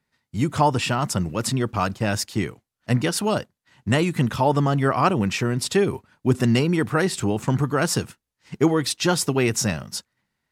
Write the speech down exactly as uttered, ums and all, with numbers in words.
You call the shots on what's in your podcast queue. And guess what? Now you can call them on your auto insurance too with the Name Your Price tool from Progressive. It works just the way it sounds.